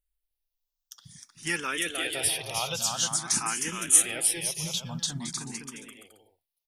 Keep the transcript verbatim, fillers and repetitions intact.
Hier leitet er das Finale zwischen Italien, Serbien und Montenegro.